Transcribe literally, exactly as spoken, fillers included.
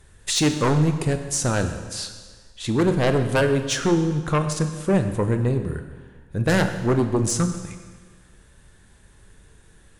If she had only kept silence, she would have had a very true and constant friend for her neighbor, and that would have been something.